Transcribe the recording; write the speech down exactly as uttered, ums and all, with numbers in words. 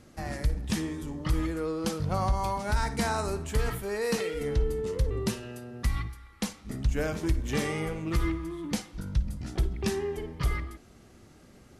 Chains way too long, I got the traffic, traffic jam blues.